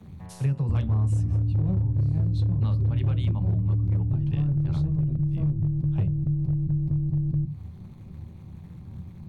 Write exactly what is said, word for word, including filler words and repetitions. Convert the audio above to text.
ありがとうございます。失礼します。お願いします。バリバリ今も音楽業界でやられてるっていう。はい。